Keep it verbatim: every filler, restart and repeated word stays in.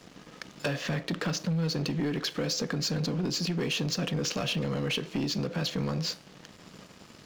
The affected customers interviewed expressed their concerns over the situation, citing the slashing of membership fees in the past few months.